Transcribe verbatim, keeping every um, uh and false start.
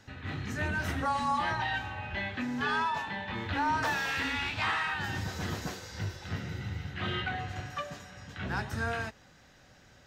Now turn.